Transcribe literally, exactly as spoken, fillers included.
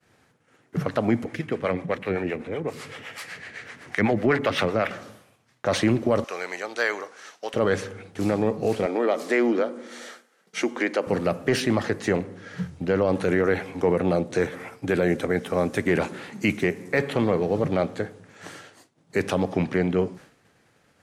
Me falta muy poquito para un cuarto de millón de euros, que hemos vuelto a saldar casi un cuarto de millón de euros, otra vez, de una nu- otra nueva deuda suscrita por la pésima gestión de los anteriores gobernantes del Ayuntamiento de Antequera, y que estos nuevos gobernantes estamos cumpliendo